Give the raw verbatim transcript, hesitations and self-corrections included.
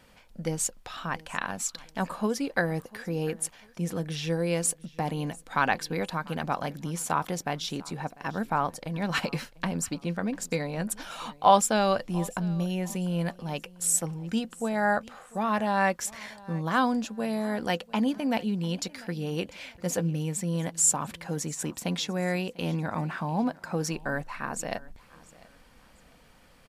this podcast. Now, Cozy Earth creates these luxurious bedding products. We are talking about like the softest bed sheets you have ever felt in your life. I'm speaking from experience. Also, these amazing like sleepwear products, loungewear, like anything that you need to create this amazing soft, cozy sleep sanctuary in your own home, Cozy Earth has it.